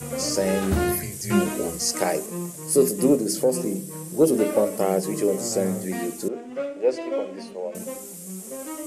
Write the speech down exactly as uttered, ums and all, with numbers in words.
send video on Skype. So to do this, firstly, go to the contacts which you want to send video to. Just click on this one.